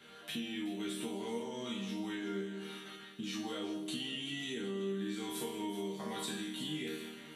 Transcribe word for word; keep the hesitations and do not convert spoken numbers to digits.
Puis au restaurant, ils jouaient, ils jouaient à hockey, euh, les enfants ramassaient des quilles.